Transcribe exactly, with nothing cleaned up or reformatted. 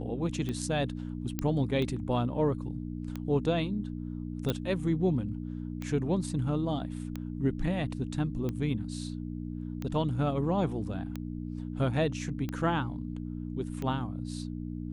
or which it is said was promulgated by an oracle, ordained that every woman should once in her life repair to the temple of Venus, that on her arrival there, her head should be crowned with flowers,